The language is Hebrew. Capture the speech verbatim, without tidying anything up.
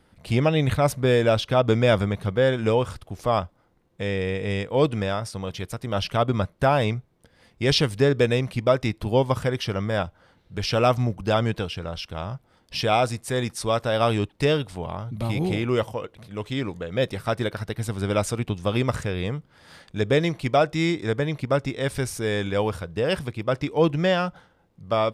כי אם אני נכנס ב- להשקעה ב-מאה ומקבל לאורך תקופה אה, אה, עוד מאה, זאת אומרת שיצאתי מהשקעה ב-מאתיים, יש הבדל בין אם קיבלתי את רוב החלק של ה-מאה בשלב מוקדם יותר של ההשקעה, שאז יצא לי תשואת ה-איי אר אר יותר גבוהה, ברור. כי כאילו יכול, לא כאילו, באמת, יכלתי לקחת את הכסף הזה ולעשות איתו דברים אחרים, לבין אם קיבלתי, לבין אם קיבלתי אפס אה, לאורך הדרך, וקיבלתי עוד מאה